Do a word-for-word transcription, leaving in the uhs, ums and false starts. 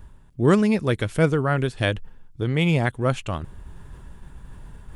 Whirling it like a feather round his head, the maniac rushed on.